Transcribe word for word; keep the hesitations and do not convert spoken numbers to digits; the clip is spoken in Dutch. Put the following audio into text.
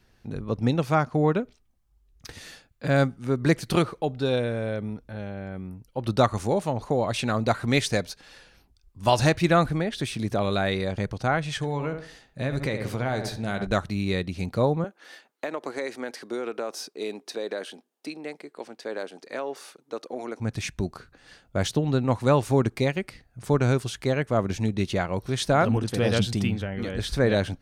uh, wat minder vaak geworden. Uh, we blikten terug op de, uh, op de dag ervoor. Van, goh, als je nou een dag gemist hebt, wat heb je dan gemist? Dus je liet allerlei uh, reportages horen. Uh, we keken vooruit naar de dag die, uh, die ging komen. En op een gegeven moment gebeurde dat in tweeduizend tien, denk ik, of in tweeduizend elf, dat ongeluk met de spook. Wij stonden nog wel voor de kerk, voor de Heuvelse kerk, waar we dus nu dit jaar ook weer staan. Dat moet het tweeduizend tien zijn geweest. Ja, dus tweeduizend